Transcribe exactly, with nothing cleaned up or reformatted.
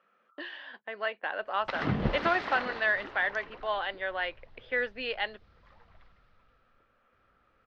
I like that, that's awesome. It's always fun when they're inspired by people and you're like, "Here's the end"